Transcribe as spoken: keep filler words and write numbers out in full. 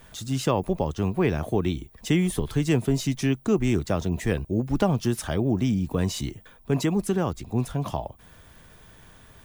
其绩效不保证未来获利，且与所推荐分析之个别有价证券无不当之财务利益关系。本节目资料仅供参考。